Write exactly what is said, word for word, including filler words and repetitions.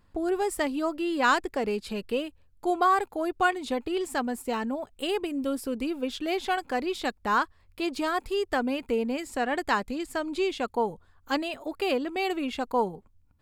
પૂર્વ સહયોગી યાદ કરે છે કે, કુમાર કોઈ પણ જટિલ સમસ્યાનું એ બિંદુ સુધી વિશ્લેષણ કરી શકતા કે જ્યાંથી તમે તેને સરળતાથી સમજી શકો અને ઉકેલ મેળવી શકો.